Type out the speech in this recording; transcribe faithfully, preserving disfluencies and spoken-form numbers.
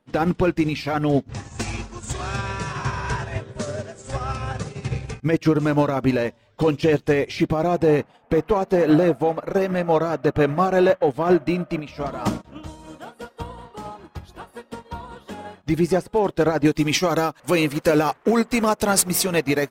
Dan Păltinișanu. Meciuri memorabile, concerte și parade, pe toate le vom rememora de pe Marele Oval din Timișoara. Divizia Sport Radio Timișoara vă invită la ultima transmisiune direct